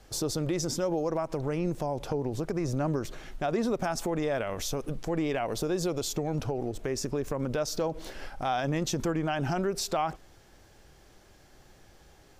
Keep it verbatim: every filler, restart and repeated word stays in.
So some decent snow, but what about the rainfall totals? Look at these numbers. Now these are the past forty-eight hours. So forty-eight hours. So these are the storm totals basically from Modesto. Uh, an inch and thirty-nine hundredths. Stock